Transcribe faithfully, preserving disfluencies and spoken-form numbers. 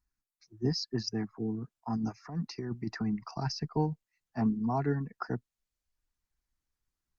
This is therefore on the frontier between classical and modern cryptography.